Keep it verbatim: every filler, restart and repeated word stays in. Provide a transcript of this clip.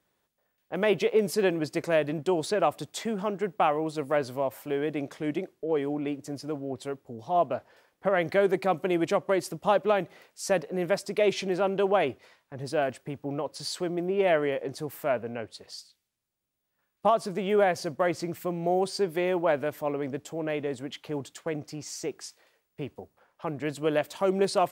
A major incident was declared in Dorset after two hundred barrels of reservoir fluid, including oil, leaked into the water at Poole Harbour. Perenco, the company which operates the pipeline, said an investigation is underway and has urged people not to swim in the area until further notice. Parts of the U S are bracing for more severe weather following the tornadoes which killed twenty-six people. Hundreds were left homeless after